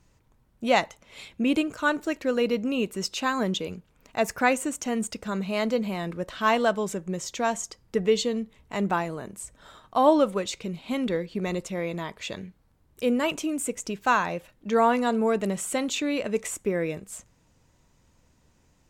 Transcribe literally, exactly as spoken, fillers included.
Yet, meeting conflict-related needs is challenging, as crisis tends to come hand in hand with high levels of mistrust, division, and violence, all of which can hinder humanitarian action. In nineteen sixty-five, drawing on more than a century of experience,